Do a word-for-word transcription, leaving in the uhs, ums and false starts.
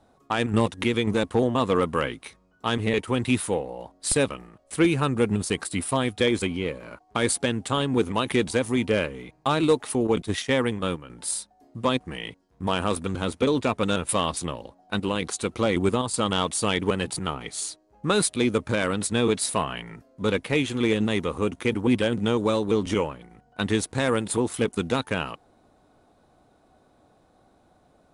I'm not giving their poor mother a break. I'm here twenty-four seven, three hundred sixty-five days a year. I spend time with my kids every day. I look forward to sharing moments. Bite me. My husband has built up a Nerf arsenal and likes to play with our son outside when it's nice. Mostly the parents know it's fine, but occasionally a neighborhood kid we don't know well will join, and his parents will flip the duck out.